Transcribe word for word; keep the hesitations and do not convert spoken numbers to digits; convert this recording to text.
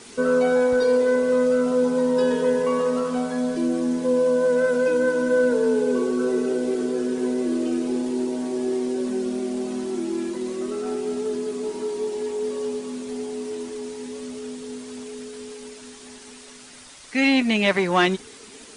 Good evening, everyone.